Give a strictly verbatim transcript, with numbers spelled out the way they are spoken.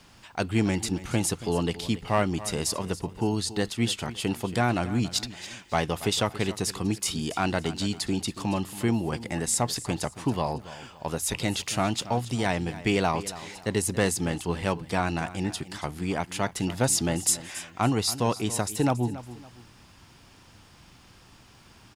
Agreement in principle on the key parameters of the proposed debt restructuring for Ghana reached by the Official Creditors Committee under the G twenty Common Framework and the subsequent approval of the second tranche of the I M F bailout. The disbursement will help Ghana in its recovery, attract investments, and restore a sustainable